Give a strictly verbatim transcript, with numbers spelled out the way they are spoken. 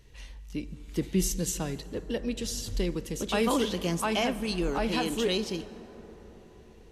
The, the business side. Let, let me just stay with this. But you I've voted against I every have, European treaty.